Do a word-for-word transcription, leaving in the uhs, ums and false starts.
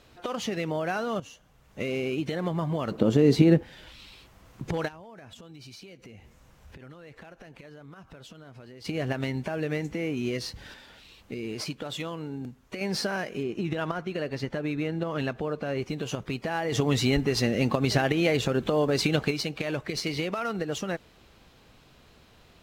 catorce demorados eh, y tenemos más muertos, es decir, por ahora son diecisiete, pero no descartan que haya más personas fallecidas lamentablemente, y es eh, situación tensa eh, y dramática la que se está viviendo en la puerta de distintos hospitales. Hubo incidentes en, en comisaría y sobre todo vecinos que dicen que a los que se llevaron de la zona